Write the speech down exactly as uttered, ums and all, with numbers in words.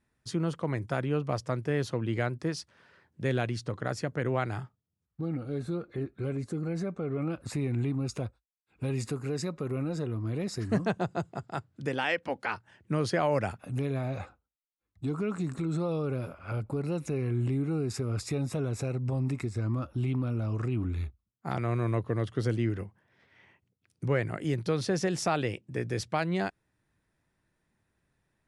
Hace unos comentarios bastante desobligantes de la aristocracia peruana. Bueno, eso, eh, la aristocracia peruana, sí, en Lima está. La aristocracia peruana se lo merece, ¿no? De la época, no sé ahora. De la, yo creo que incluso ahora, acuérdate del libro de Sebastián Salazar Bondi que se llama Lima la Horrible. Ah, no, no, no conozco ese libro. Bueno, y entonces él sale desde España.